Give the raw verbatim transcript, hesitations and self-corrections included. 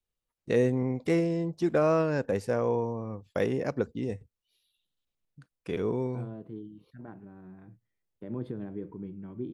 Vậy cái trước đó tại sao phải áp lực dữ vậy? Kiểu Ờ, thì căn bản là cái môi trường làm việc của mình nó bị